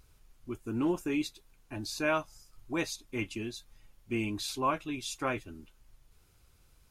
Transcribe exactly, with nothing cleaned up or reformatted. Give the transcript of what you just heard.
with the northeast and southwest edges being slightly straightened.